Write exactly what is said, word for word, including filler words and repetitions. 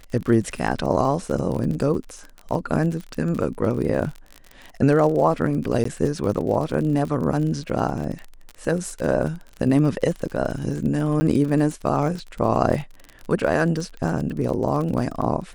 It breeds cattle also, and goats. All kinds of timber grow here. And there are watering places where the water never runs dry. So, sir, the name of Ithaca is known even as far as Troy, which I understand to be a long way off.